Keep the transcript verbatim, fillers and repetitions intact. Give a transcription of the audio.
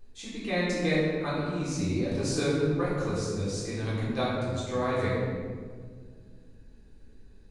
She began to get uneasy at a certain recklessness in her conductor's driving.